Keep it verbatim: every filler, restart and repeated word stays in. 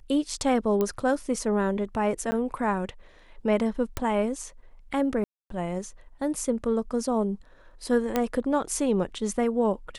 Each table was closely surrounded by its own crowd, made up of players, embryo players, and simple lookers-on, so that they could not see much as they walked.